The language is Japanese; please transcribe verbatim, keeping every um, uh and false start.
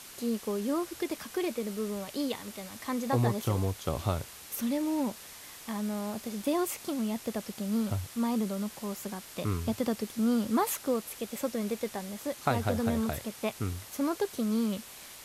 きこう洋服で隠れてる部分はいいやみたいな感じだったんですよ。思っちゃう思っちゃう、はい。それもあの私ゼオスキンをやってた時に、はい、マイルドのコースがあって、うん、やってた時にマスクをつけて外に出てたんです。日焼け止めもつけて、うん、その時に